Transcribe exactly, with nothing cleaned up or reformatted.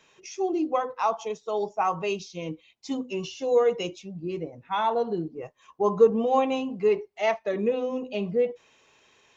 truly work out your soul salvation to ensure that you get in. Hallelujah. Well, good morning, good afternoon, and good